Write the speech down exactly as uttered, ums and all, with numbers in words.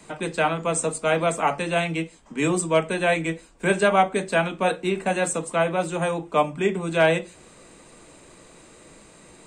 आपके चैनल पर सब्सक्राइबर्स आते जाएंगे, व्यूज बढ़ते जाएंगे। फिर जब आपके चैनल पर एक हजार सब्सक्राइबर्स जो है वो कंप्लीट हो जाए